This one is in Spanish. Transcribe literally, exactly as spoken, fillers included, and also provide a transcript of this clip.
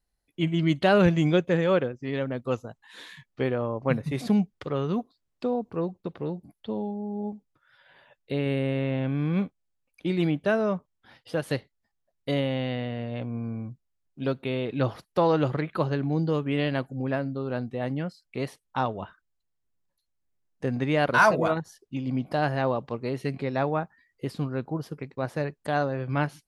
ilimitados en lingotes de oro, si era una cosa. Pero bueno, si es un producto, producto, producto em, ilimitado, ya sé. Em, lo que los, todos los ricos del mundo vienen acumulando durante años, que es agua. Tendría Agua. reservas ilimitadas de agua, porque dicen que el agua es un recurso que va a ser cada vez más